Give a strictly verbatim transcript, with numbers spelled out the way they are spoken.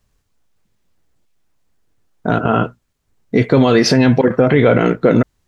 Ajá. Y es como dicen en Puerto Rico, no, no